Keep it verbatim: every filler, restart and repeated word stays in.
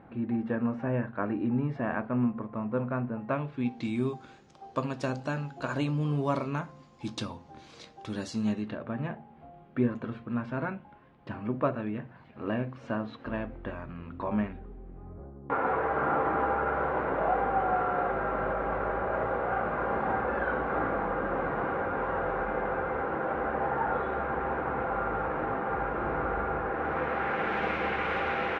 di channel saya. Kali ini saya akan mempertontonkan tentang video pengecatan karimun warna hijau. Durasinya tidak banyak, biar terus penasaran. Jangan lupa tapi ya, like, subscribe, dan komen.